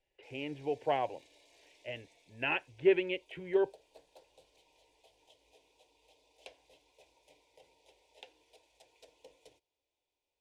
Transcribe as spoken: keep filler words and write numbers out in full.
tangible problem and not giving it to your